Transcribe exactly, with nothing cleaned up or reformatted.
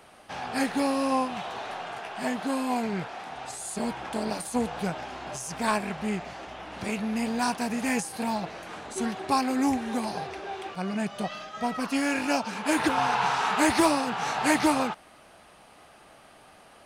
È gol! È gol! Sotto la Sud, Sgarbi, pennellata di destro sul palo lungo. Pallonetto, Palpatirra, è gol! È gol! È gol!